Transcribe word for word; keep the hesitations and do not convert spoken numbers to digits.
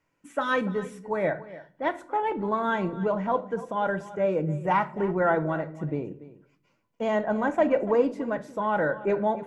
inside this square. That scribe line will help the solder stay exactly where I want it to be. And unless I get way too much solder, it won't